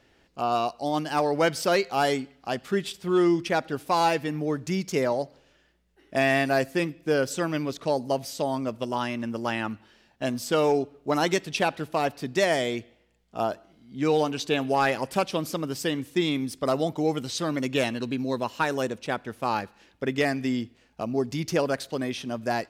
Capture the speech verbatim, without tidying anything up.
Uh, on our website, I, I preached through chapter five in more detail, and I think the sermon was called Love Song of the Lion and the Lamb. And so when I get to chapter five today, uh, you'll understand why. I'll touch on some of the same themes, but I won't go over the sermon again. It'll be more of a highlight of chapter five. But again, the uh, more detailed explanation of that